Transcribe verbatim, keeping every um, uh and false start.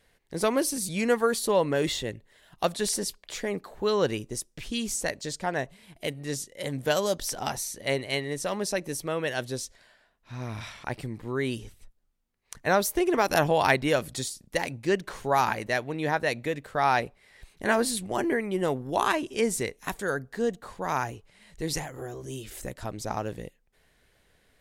It's almost this universal emotion of just this tranquility, this peace that just kind of it just envelops us. And, and it's almost like this moment of just, ah, I can breathe. And I was thinking about that whole idea of just that good cry, that when you have that good cry, and I was just wondering, you know, why is it after a good cry, there's that relief that comes out of it?